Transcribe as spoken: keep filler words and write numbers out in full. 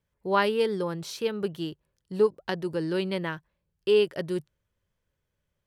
ꯋꯥꯌꯦꯜꯂꯣꯟ ꯁꯦꯝꯕꯒꯤ ꯂꯨꯞ ꯑꯗꯨꯒ ꯂꯣꯏꯅꯅ ꯑꯦꯛ ꯑꯗꯨ